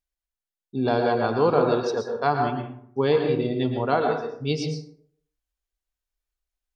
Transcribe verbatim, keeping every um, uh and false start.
La ganadora del certamen fue Irene Morales, Miss